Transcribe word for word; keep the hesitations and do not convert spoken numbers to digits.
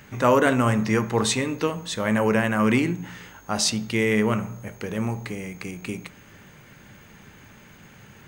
Hasta ahora el noventa y dos por ciento se va a inaugurar en abril, así que bueno, esperemos que... que, que